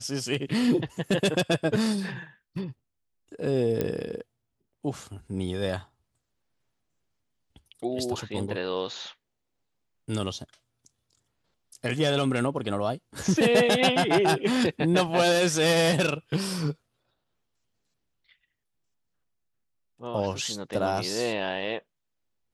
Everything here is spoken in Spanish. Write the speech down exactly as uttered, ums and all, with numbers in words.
Sí, sí. Eh, uf, ni idea. Esta Uh, sí, entre supongo. dos. No lo sé. El Día del Hombre no, porque no lo hay. Sí. No puede ser. Oh, esto sí no tengo ni Ostras. idea, ¿eh?